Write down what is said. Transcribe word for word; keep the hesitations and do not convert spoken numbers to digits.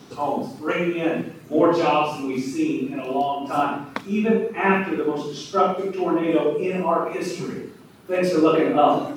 homes, bringing in more jobs than we've seen in a long time. Even after the most destructive tornado in our history, things are looking up.